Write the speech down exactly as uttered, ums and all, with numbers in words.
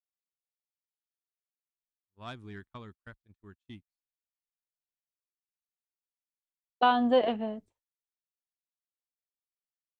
A livelier color crept into her cheeks. Ben de evet.